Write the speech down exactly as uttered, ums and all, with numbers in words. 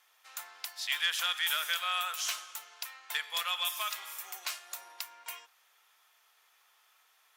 Se deixa virar relaxo, temporal apaga o fogo.